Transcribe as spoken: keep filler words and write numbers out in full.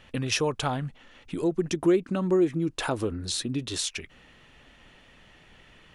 In a short time, he opened a great number of new taverns in the district.